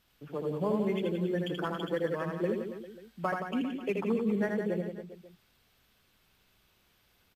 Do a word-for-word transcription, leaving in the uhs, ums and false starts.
for the whole nation even to come together in one place. But if a group united